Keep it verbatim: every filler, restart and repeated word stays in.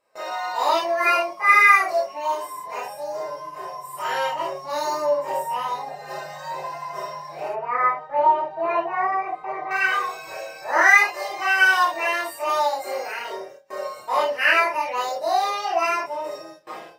And one foggy Christmas Eve, Santa came to say, Rudolph, with your nose so bright, won't you guide my sleigh tonight? Then how the reindeer loved him